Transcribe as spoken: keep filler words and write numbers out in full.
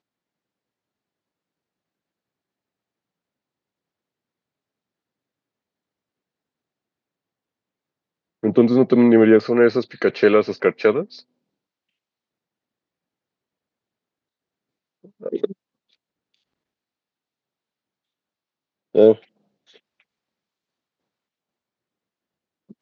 Entonces, ¿no te animarías a una de esas picachelas escarchadas? Ah,